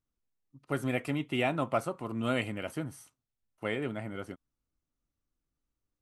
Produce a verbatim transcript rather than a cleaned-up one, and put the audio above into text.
Pues mira que mi tía no pasó por nueve generaciones. Fue de una generación.